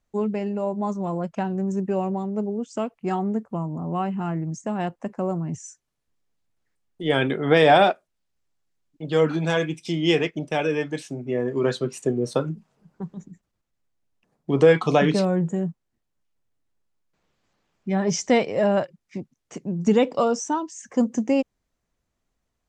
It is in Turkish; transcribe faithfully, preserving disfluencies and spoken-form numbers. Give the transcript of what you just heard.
Olur belli olmaz valla. Kendimizi bir ormanda bulursak yandık valla. Vay halimize, hayatta kalamayız. Yani veya gördüğün her bitkiyi yiyerek intihar edebilirsin yani uğraşmak istemiyorsan. Bu da kolay bir çözüm. Gördü. Ya işte e, t- direkt ölsem sıkıntı değil.